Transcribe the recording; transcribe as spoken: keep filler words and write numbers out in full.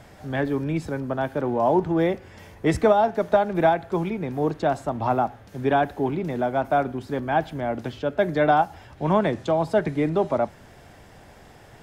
महज उन्नीस रन बनाकर वो आउट हुए। इसके बाद कप्तान विराट कोहली ने मोर्चा संभाला। विराट कोहली ने लगातार दूसरे मैच में अर्धशतक जड़ा। उन्होंने चौसठ गेंदों पर